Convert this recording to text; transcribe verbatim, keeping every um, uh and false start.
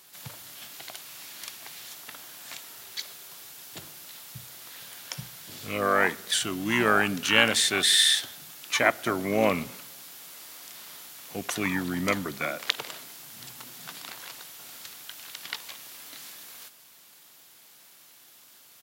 All right, so we are in Genesis chapter one. Hopefully you remembered that.